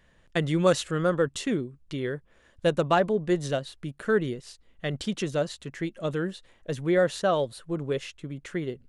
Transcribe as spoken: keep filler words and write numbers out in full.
And you must remember too, dear, that the Bible bids us be courteous and teaches us to treat others as we ourselves would wish to be treated.